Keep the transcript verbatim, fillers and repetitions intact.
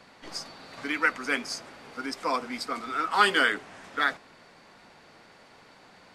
that it represents for this part of East London. And I know that